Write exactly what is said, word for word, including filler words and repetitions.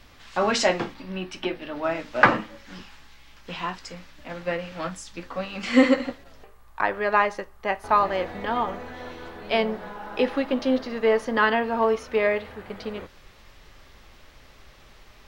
I wish I didn't need to give it away, but you have to. Everybody wants to be queen. I realize that that's all they've known. And if we continue to do this in honor of the Holy Spirit, if we continue